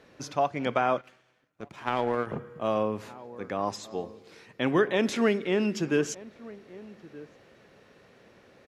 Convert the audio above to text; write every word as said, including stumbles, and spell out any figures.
is talking about the power of the gospel. And we're entering into this